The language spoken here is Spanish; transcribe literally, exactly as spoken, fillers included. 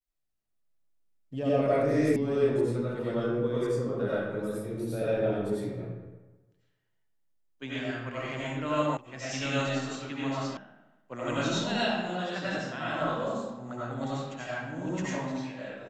Y aparte de ese tipo de música, ¿qué más me puedes contar? ¿Qué más te gusta de la música? Bueno, por ejemplo, lo que ha sido en estos últimos, por lo menos una, una vez a la semana o dos, me pongo a escuchar mucho música, de verdad.